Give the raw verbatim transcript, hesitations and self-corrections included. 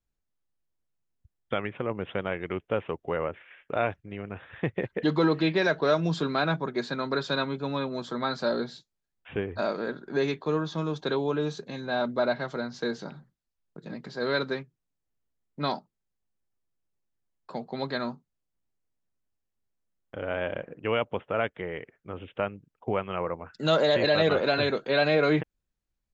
A mí solo me suena a grutas o cuevas. Ah, ni una. Yo coloqué que la cueva musulmana porque ese nombre suena muy como de musulmán, ¿sabes? Sí. A ver, ¿de qué color son los tréboles en la baraja francesa? Pues tiene que ser verde. No, ¿cómo, cómo que no? Eh, yo voy a apostar a que nos están jugando una broma. No, era, Sí, era negro, era fantasma. negro, era negro, ¿viste?